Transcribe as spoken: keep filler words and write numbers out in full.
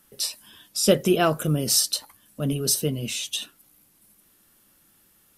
said the alchemist, when he was finished.